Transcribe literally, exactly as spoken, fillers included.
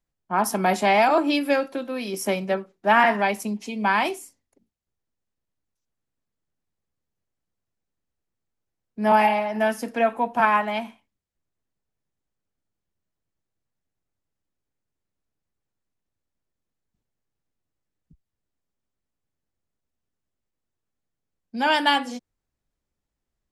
Nossa, mas já é horrível tudo isso. Ainda ah, vai sentir mais? Não é, não se preocupar, né? Não é nada de